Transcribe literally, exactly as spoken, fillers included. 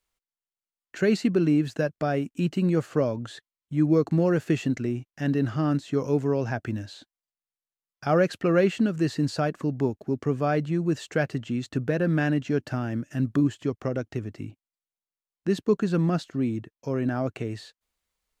Tracy believes that by eating your frogs, you work more efficiently and enhance your overall happiness. Our exploration of this insightful book will provide you with strategies to better manage your time and boost your productivity. This book is a must-read, or in our case,